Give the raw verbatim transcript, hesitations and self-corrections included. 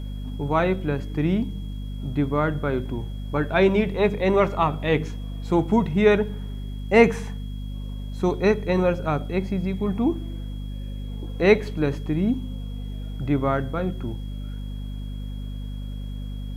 y plus three divided by two, but I need f inverse of x, so put here x, so f inverse of x is equal to x plus three divided by two.